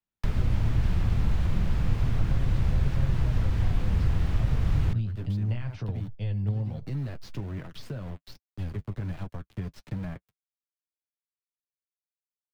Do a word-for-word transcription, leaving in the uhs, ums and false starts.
Natural and normal in that story ourselves, yeah. if we're going to help our kids connect